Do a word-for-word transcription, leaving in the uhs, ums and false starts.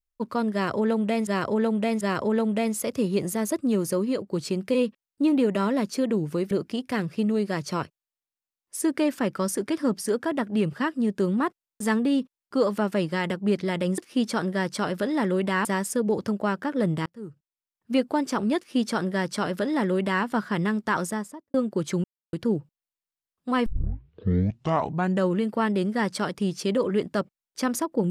Một con gà ô lông đen gà ô lông đen gà ô lông đen sẽ thể hiện ra rất nhiều dấu hiệu của chiến kê, nhưng điều đó là chưa đủ với lựa kỹ càng khi nuôi gà chọi. Sư kê phải có sự kết hợp giữa các đặc điểm khác như tướng mắt, dáng đi, cựa và vảy gà, đặc biệt là đánh khi chọn gà chọi vẫn là lối đá giá sơ bộ thông qua các lần đá thử. Việc quan trọng nhất khi chọn gà chọi vẫn là lối đá và khả năng tạo ra sát thương của chúng đối thủ. Ngoài tạo ban đầu liên quan đến gà chọi thì chế độ luyện tập, chăm sóc của